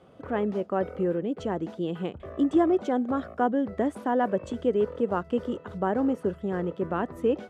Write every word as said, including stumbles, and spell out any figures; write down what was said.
Crime record bureau ने जारी किए हैं। इंडिया में चंद माह कबल दस साला बच्ची के रेप के वाक़े की अखबारों में सुर्खियां आने के बाद से